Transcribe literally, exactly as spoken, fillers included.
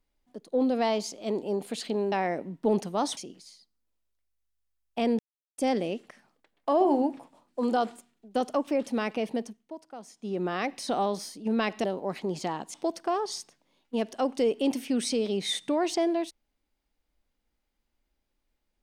het onderwijs en in verschillende bonte wasjes. En tel ik ook omdat dat ook weer te maken heeft met de podcast die je maakt. Zoals je maakt een organisatie podcast. Je hebt ook de interviewserie Stoorzenders.